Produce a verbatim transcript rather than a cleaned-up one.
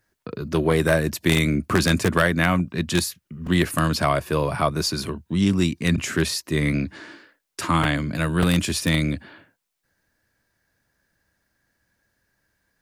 the way that it's being presented right now, it just reaffirms how I feel, how this is a really interesting time and a really interesting